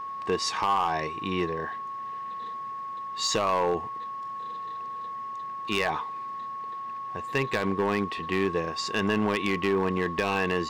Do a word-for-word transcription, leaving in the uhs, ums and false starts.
this high either. So yeah, I think I'm going to do this. And then what you do when you're done is